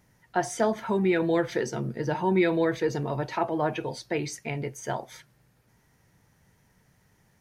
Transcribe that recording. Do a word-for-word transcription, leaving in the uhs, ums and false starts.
A self-homeomorphism is a homeomorphism of a topological space and itself.